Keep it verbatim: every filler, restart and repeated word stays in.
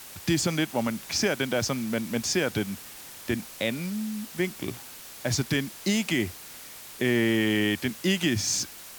Det er sådan lidt, hvor man ser den der sådan, man, man ser den, den anden vinkel. Altså den ikke, øh, den ikke